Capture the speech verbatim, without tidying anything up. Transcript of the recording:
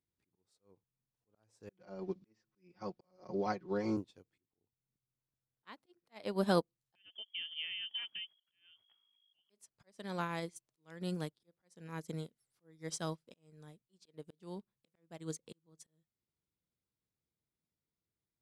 So what I said uh, would basically help a wide range of people. I think that it will help. It's personalized learning, like you're personalizing it for yourself and like each individual. If everybody was able to